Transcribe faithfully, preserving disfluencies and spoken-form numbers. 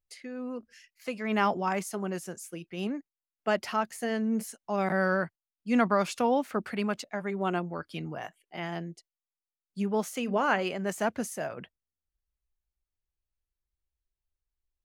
to figuring out why someone isn't sleeping, but toxins are universal for pretty much everyone I'm working with. And you will see why in this episode.